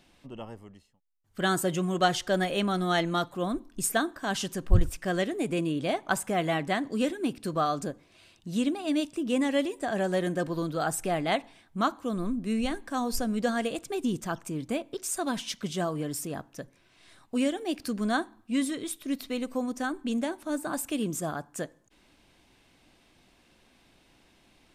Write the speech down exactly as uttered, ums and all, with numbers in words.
Fransa Cumhurbaşkanı Emmanuel Macron, İslam karşıtı politikaları nedeniyle askerlerden uyarı mektubu aldı. yirmi emekli generalin de aralarında bulunduğu askerler, Macron'un büyüyen kaosa müdahale etmediği takdirde iç savaş çıkacağı uyarısı yaptı. Uyarı mektubuna yüzü üst rütbeli komutan binden fazla asker imza attı.